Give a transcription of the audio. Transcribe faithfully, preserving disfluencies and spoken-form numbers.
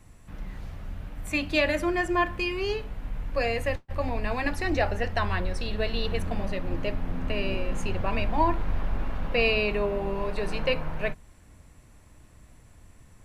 Si quieres un Smart T V, puede ser como una buena opción, ya pues el tamaño si lo eliges como según te, te sirva mejor, pero yo sí te recomiendo